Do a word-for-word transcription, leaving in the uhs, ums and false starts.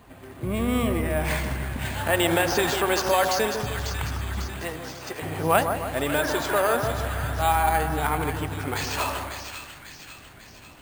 Mm, yeah. Any message for Miss Clarkson? What? Any message for her? Uh, I'm gonna keep it to myself.